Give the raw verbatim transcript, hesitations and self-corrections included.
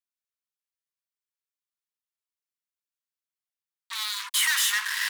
确实，